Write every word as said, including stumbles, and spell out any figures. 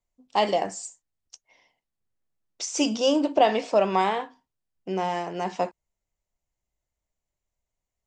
Aliás, seguindo para me formar na, na